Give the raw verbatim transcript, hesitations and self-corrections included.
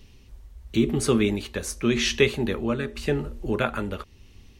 Ebenso wenig das Durchstechen der Ohrläppchen oder andere.